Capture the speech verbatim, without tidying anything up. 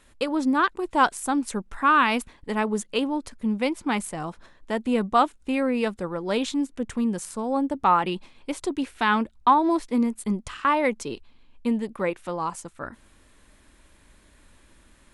It was not without some surprise that I was able to convince myself that the above theory of the relations between the soul and the body is to be found almost in its entirety in the great philosopher.